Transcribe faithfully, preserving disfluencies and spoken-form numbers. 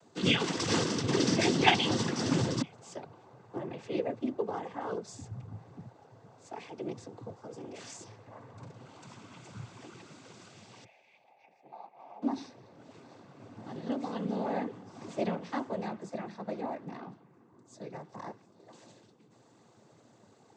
you know, very tiny. So one of my favorite people bought a house, so I had to make some cool closing gifts. Mom, wanted a lawnmower, because they don't have one now, because they don't have a yard now. So we got that.